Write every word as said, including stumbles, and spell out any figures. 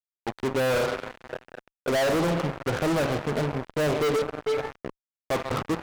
وكده العربية ممكن تدخلنا خمسين ألف سعر كده، طب تخطيط